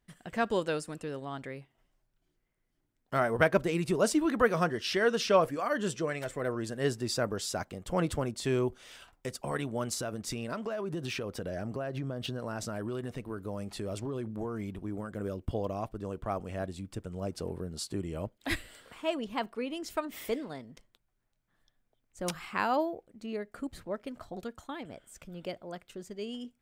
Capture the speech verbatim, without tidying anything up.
A couple of those went through the laundry. All right, we're back up to eighty-two. Let's see if we can break one hundred. Share the show. If you are just joining us for whatever reason, it is December second, twenty twenty-two. It's already one seventeen. I'm glad we did the show today. I'm glad you mentioned it last night. I really didn't think we were going to. I was really worried we weren't going to be able to pull it off, but the only problem we had is you tipping lights over in the studio. Hey, we have greetings from Finland. So how do your coops work in colder climates? Can you get electricity